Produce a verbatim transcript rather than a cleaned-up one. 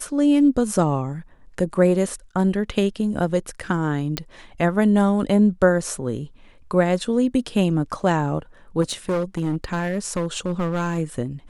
Wesleyan Bazaar, the greatest undertaking of its kind ever known in Bursley, gradually became a cloud which filled the entire social horizon.